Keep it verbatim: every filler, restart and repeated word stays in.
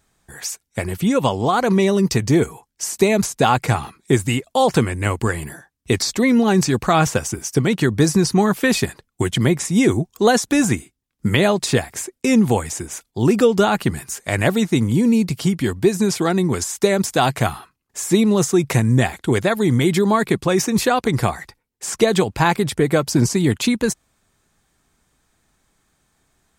And if you have a lot of mailing to do, Stamps dot com is the ultimate no-brainer. It streamlines your processes to make your business more efficient, which makes you less busy. Mail checks, invoices, legal documents, and everything you need to keep your business running with Stamps dot com. Seamlessly connect with every major marketplace and shopping cart. Schedule package pickups and see your cheapest